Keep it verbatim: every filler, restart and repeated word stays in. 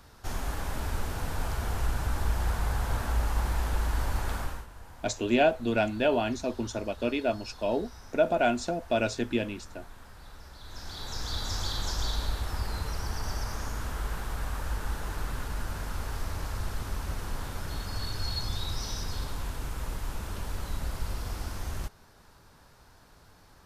Estudià durant deu anys al Conservatori de Moscou, preparant-se per a ser pianista.